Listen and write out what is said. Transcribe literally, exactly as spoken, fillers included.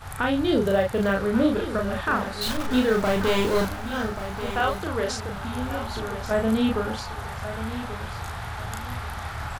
I knew that I could not remove it from the house, either by day or by night, without the risk of being observed by the neighbors.